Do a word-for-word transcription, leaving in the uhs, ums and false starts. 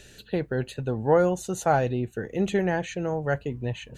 Newspaper to the Royal Society for International Recognition.